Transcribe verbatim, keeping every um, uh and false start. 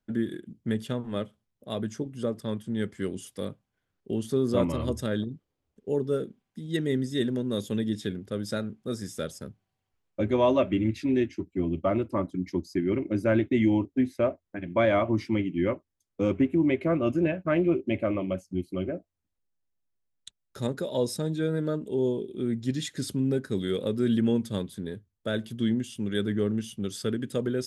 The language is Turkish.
bir mekan var. Abi çok güzel tantuni yapıyor usta. O usta da zaten Tamam. Hataylı. Orada bir yemeğimizi yiyelim ondan sonra geçelim. Tabii sen nasıl istersen. Aga valla benim için de çok iyi olur. Ben de tantuni çok seviyorum. Özellikle yoğurtluysa hani bayağı hoşuma gidiyor. Ee, peki bu mekanın adı ne? Hangi mekandan bahsediyorsun aga? Kanka Alsancak'ın hemen o e, giriş kısmında kalıyor. Adı Limon Tantuni. Belki duymuşsundur ya da görmüşsündür. Sarı bir tabela